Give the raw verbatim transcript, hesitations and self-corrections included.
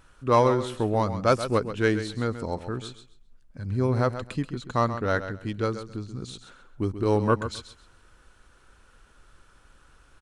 dollars for one. That's what Jay Smith offers, and he'll have to keep his contract if he does business with Bill Merkus.